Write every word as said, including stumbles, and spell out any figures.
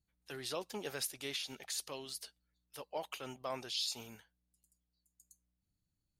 The resulting investigation exposed the Auckland bondage scene.